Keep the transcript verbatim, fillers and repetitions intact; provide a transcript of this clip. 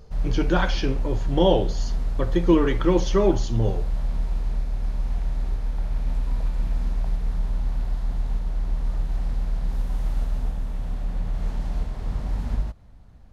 introduction of malls, particularly Crossroads Mall.